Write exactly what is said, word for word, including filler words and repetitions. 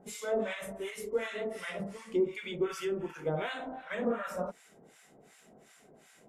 square minus a square x minus two k cube equals zero கொடுத்திருக்காங்க. என்ன பண்ணலாம்?